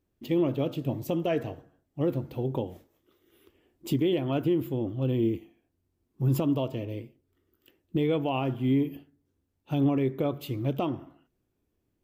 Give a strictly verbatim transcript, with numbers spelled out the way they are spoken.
請來咗一次同心低頭，我哋同禱告。慈悲人我嘅天父，我哋滿心多謝你，你嘅話語係我哋腳前嘅燈，